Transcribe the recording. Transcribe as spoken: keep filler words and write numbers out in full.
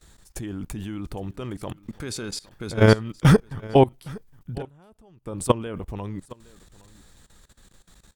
till, till jultomten liksom. Precis, precis. Um, och den här tomten som levde på någon